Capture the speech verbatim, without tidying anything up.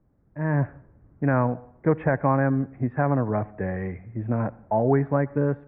eh, you know, go check on him. He's having a rough day. He's not always like this,